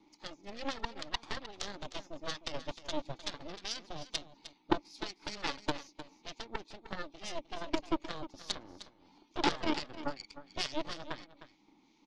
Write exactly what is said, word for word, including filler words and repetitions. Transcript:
And you might wonder, well, how do we know that this is not going to destroy your car? The answer is that, well, straight through like this, if it were too cold to eat, it would be too cold to serve. So you'd have a break. Yeah, you'd have a break.